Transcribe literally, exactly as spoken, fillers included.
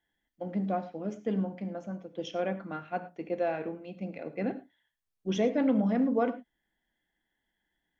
ممكن تقعد في هوستل، ممكن مثلا تتشارك مع حد كده روم ميتنج او كده. وشايفه انه مهم برضه